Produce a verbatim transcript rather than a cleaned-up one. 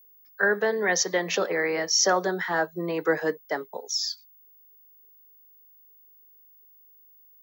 Urban residential areas seldom have neighborhood temples.